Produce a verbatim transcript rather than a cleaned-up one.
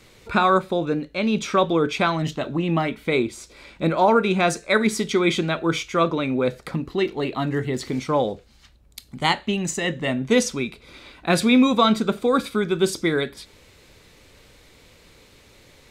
powerful than any trouble or challenge that we might face, and already has every situation that we're struggling with completely under his control. That being said then, this week, as we move on to the fourth fruit of the Spirit,